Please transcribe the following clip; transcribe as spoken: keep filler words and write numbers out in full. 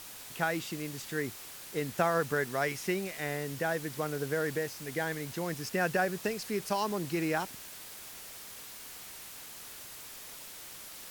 industry in thoroughbred racing, and David's one of the very best in the game, and he joins us now. David, thanks for your time on Giddy Up.